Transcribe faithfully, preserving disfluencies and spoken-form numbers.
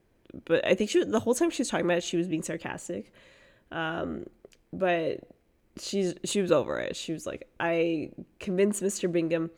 but I think she the whole time she was talking about it, she was being sarcastic. Um, but she's she was over it. She was like, I convinced Mister Bingham